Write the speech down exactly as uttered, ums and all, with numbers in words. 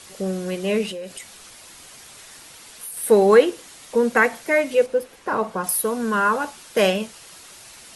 com um energético, foi com taquicardia para o hospital, passou mal até